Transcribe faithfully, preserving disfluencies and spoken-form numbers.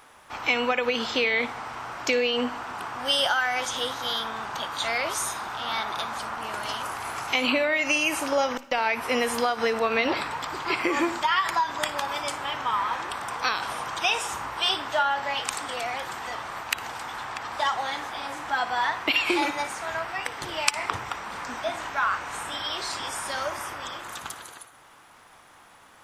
And what are we here doing? We are taking pictures and interviewing. And who are these lovely dogs and this lovely woman? Well, that lovely woman is my mom. Oh. This big dog right here, the, that one is Bubba. And this one over here is Roxy. She's so sweet.